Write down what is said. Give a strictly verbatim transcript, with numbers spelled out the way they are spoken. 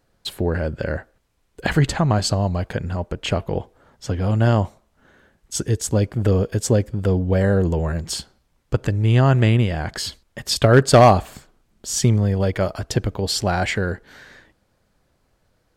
forehead there. Every time I saw him, I couldn't help but chuckle. It's like, oh no, it's it's like the it's like the Were Lawrence, but the Neon Maniacs. It starts off seemingly like a, a typical slasher.